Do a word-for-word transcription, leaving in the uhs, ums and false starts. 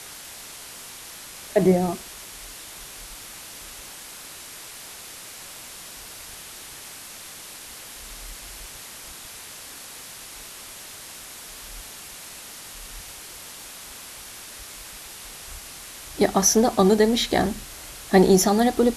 Hadi ya. Ya aslında anı demişken hani insanlar hep böyle